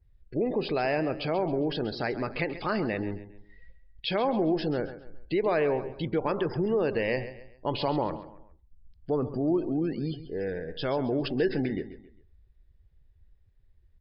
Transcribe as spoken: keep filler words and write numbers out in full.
brunkulslejren og tørvemoserne sig markant fra hinanden. Tørvemoserne, det var jo de berømte hundrede dage om sommeren, hvor man boede ude i øh, tørvemosen med familie.